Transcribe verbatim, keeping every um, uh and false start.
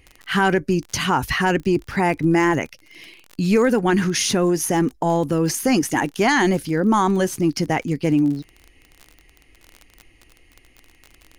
how to be tough, how to be pragmatic. You're the one who shows them all those things. Now, again, if you're a mom listening to that, you're getting